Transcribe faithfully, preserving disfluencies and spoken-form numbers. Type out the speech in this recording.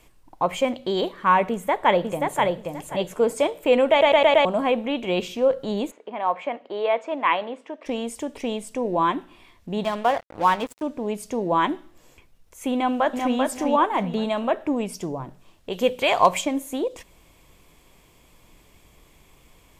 Option A, heart is the correct is answer. The correct answer. Next question, phenotype monohybrid ratio is, এখানে option A আছে nine is to three is to three is to one, B number one is to two is to one, C number three is to one R D number two is to one. এক্ষেত্রে option C